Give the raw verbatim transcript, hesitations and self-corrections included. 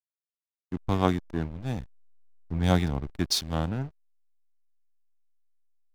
유파가기 때문에 구매하기는 어렵겠지만은